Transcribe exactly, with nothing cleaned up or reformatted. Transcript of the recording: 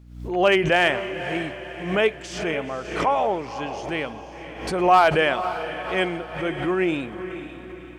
lay down. He makes them or causes them to lie down in the green